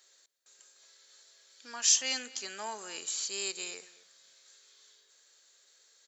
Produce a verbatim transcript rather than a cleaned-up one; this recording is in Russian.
машинки новые серии